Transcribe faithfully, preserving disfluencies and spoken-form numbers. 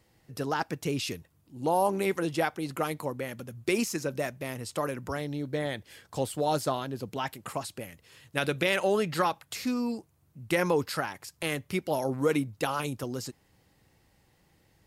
Dilapidation. Long name for the Japanese grindcore band, but the basis of that band has started a brand new band called Swazon. It's a Black and Crust band. Now, the band only dropped two demo tracks, and people are already dying to listen.